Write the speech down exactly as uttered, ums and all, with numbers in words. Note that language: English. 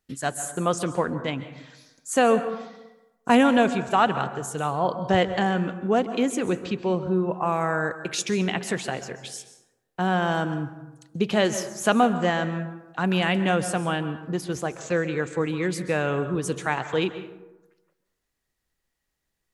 That's the most important thing. So I don't know if you've thought about this at all, but um, what is it with people who are extreme exercisers? Um, because some of them, I mean, I know someone, this was like thirty or forty years ago, who was a triathlete.